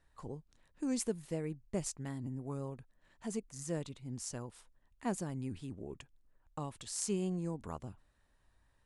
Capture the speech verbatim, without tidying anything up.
who is the very best man in the world, has exerted himself, as I knew he would, after seeing your brother.